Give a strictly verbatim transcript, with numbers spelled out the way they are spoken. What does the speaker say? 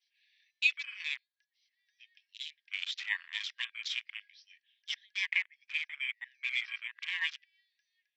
Even if the best art is written so obviously, you look under the table at many other cars.